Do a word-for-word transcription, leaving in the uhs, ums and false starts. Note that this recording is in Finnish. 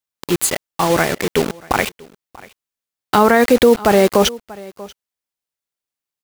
itse Aurajoki-Tuuppari. Aurajoki-Tuuppari ei koskaan